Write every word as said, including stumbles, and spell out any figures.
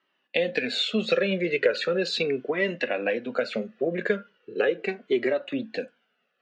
Entre sus reivindicaciones se encuentra la educación pública, laica y gratuita.